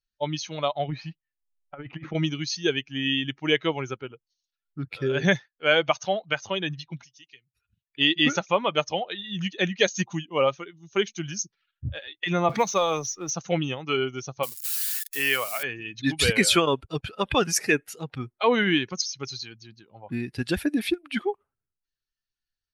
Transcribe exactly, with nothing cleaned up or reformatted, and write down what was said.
en mission là en Russie, avec les fourmis de Russie, avec les, les Polyakov, on les appelle. Ok. Euh, Bertrand, Bertrand, il a une vie compliquée quand même. Et, et oui. sa femme, Bertrand, il, elle lui casse ses couilles. Voilà, fallait, fallait que je te le dise. Il en a plein sa, sa fourmi hein, de, de sa femme. Et voilà. Et du coup, une bah, question euh... un, un, un peu indiscrète, un peu. Ah oui, oui, pas de souci, pas de souci. On va. Et t'as déjà fait des films du coup?